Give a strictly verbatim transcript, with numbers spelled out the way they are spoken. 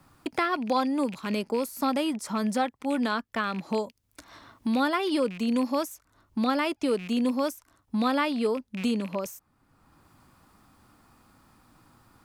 पिता बन्नु भनेको सधैँ झन्झटपूर्ण काम हो। मलाई यो दिनुहोस्, मलाई त्यो दिनुहोस्, मलाई यो दिनुहोस्।